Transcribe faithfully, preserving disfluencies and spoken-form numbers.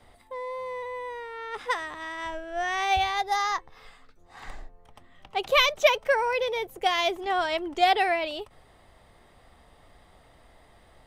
I can't check coordinates, guys. No, I'm dead already.